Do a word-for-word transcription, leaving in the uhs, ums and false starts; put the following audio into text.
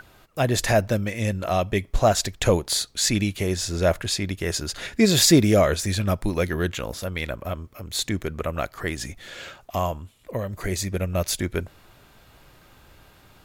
I just had them in uh, big plastic totes, C D cases after C D cases. These are C D Rs. These are not bootleg originals. I mean, I'm I'm I'm stupid, but I'm not crazy, um, or I'm crazy, but I'm not stupid.